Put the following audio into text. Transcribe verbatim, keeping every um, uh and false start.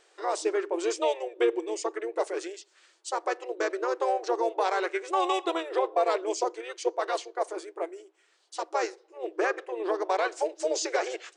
Uma cerveja para vocês. Não, não bebo não, só queria um cafezinho. Rapaz, tu não bebe não, então vamos jogar um baralho aqui. Não, não, também não jogo baralho não, só queria que o senhor pagasse um cafezinho para mim. Rapaz, tu não bebe, tu não joga baralho, vamos, vamos um cigarrinho.